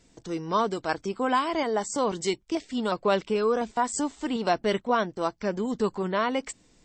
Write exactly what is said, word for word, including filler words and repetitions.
in modo particolare alla Sorge, che fino a qualche ora fa soffriva per quanto accaduto con Alex.